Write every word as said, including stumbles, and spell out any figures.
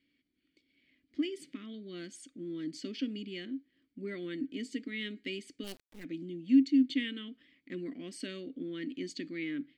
Please follow us on social media. We're on Instagram, Facebook. We have a new YouTube channel, and we're also on Instagram.